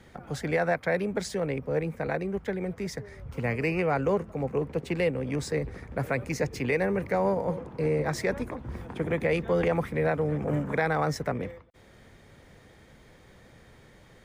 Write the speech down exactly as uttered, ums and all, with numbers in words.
La posibilidad de atraer inversiones y poder instalar industria alimenticia que le agregue valor como producto chileno y use las franquicias chilenas en el mercado eh, asiático, yo creo que ahí podríamos generar un, un gran avance también.